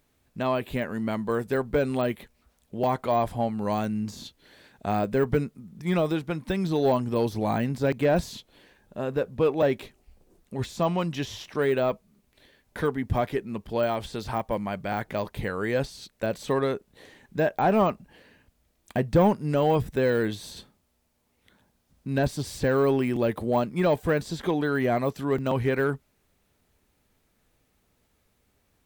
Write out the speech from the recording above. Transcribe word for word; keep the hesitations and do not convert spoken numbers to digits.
Now I can't remember. There have been like walk-off home runs. Uh, there have been, you know, there's been things along those lines, I guess. Uh, that, but like, where someone just straight up Kirby Puckett in the playoffs says, "Hop on my back, I'll carry us." That sort of that. I don't. I don't know if there's necessarily like one. You know, Francisco Liriano threw a no hitter.